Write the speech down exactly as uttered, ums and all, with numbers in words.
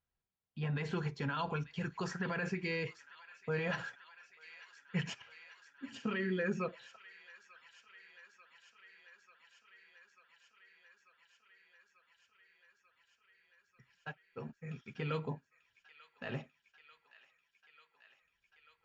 y andáis sugestionado, cualquier cosa te parece que podría... Es terrible eso. Exacto. Eh, Qué loco. Dale.